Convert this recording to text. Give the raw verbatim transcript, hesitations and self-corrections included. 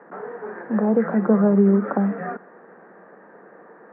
Гарика говорилка.